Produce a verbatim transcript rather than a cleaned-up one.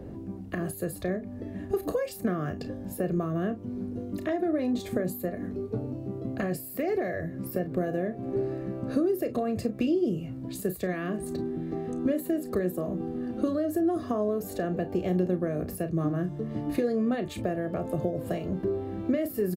asked Sister. Of course not, said Mama. I've arranged for a sitter. A sitter, said Brother. Who is it going to be? Sister asked. Missus Grizzle, who lives in the hollow stump at the end of the road, said Mama, feeling much better about the whole thing. Missus